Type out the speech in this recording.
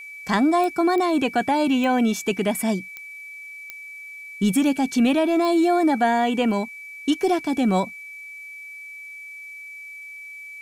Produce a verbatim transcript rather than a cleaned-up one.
考え込まないで答えるようにしてください。いずれか決められないような場合でも、いくらかでも